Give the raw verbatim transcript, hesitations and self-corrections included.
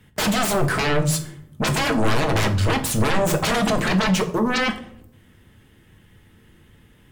edges and curves, without worrying about drips, runs, uneven coverage, or